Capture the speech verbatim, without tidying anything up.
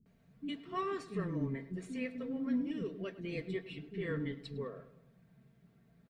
He paused for a moment to see if the woman knew what the Egyptian pyramids were.